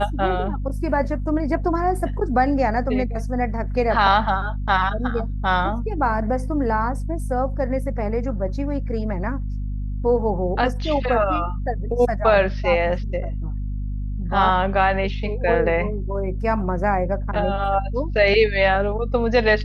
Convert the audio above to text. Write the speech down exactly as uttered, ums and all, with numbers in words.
वो हाँ, ना, उसके बाद जब तुमने जब तुम्हारा सब कुछ बन गया ना, तुमने ठीक है। दस मिनट ढक के रखा, हाँ हाँ हाँ बन गया, हाँ हाँ। उसके बाद बस तुम लास्ट में सर्व करने से पहले जो बची हुई क्रीम है ना, हो हो हो उसके अच्छा, ऊपर से सज- सजा दो, ऊपर से गार्निशिंग ऐसे। कर दो। वाह, हाँ, गार्निशिंग कर ओए ले। ओए ओए, क्या मजा आएगा खाने में आ, तो। सही में यार, वो तो मुझे